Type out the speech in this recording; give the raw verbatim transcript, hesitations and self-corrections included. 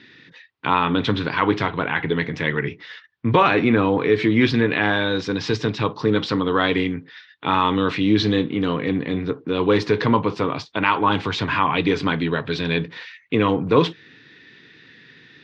um, in terms of how we talk about academic integrity. But, you know, if you're using it as an assistant to help clean up some of the writing, um, or if you're using it, you know, in, in the, the ways to come up with a, an outline for some how ideas might be represented, you know, those